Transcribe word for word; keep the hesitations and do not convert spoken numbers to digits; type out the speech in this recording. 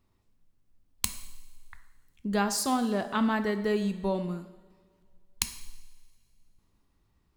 Gasɔ le amadede yibɔ me.